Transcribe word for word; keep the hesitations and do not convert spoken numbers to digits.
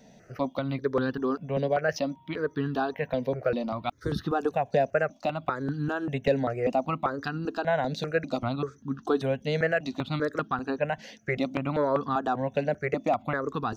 Confirm करने के लिए बोला तो दोनों बार ना सिंपल पिन डाल के कंफर्म कर लेना होगा। फिर उसके बाद आपको यहाँ पर आपका ना पान डिटेल मांगेगा, तो आपको पान कार्ड का ना नाम सुनकर घबराने की कोई जरूरत नहीं है। मैं ना डिस्क्रिप्शन में अपना पान कार्ड का ना पीडीएफ दे दूंगा और डाउनलोड कर लेना। पीडीएफ पे आपको यहाँ पर